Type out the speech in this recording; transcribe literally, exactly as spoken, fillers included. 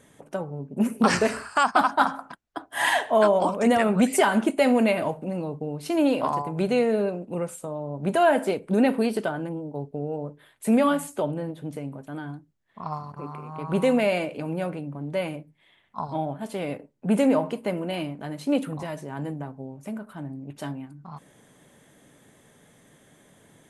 없다고 믿는 건데. 어, 없기 왜냐면 때문에. 믿지 않기 때문에 없는 거고, 신이 어쨌든 어, 믿음으로써 믿어야지 눈에 보이지도 않는 거고, 증명할 음, 수도 없는 존재인 거잖아. 그게 이게 아, 믿음의 영역인 건데, 어, 어, 사실 믿음이 없기 때문에 나는 신이 어, 존재하지 않는다고 생각하는 입장이야. 어.